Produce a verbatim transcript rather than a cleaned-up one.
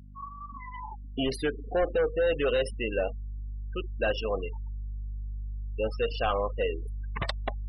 Il se contentait de rester là toute la journée, dans ses charentaises.